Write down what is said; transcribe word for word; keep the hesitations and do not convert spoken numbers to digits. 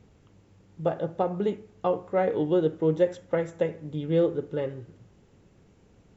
but a public outcry over the project's price tag derailed the plan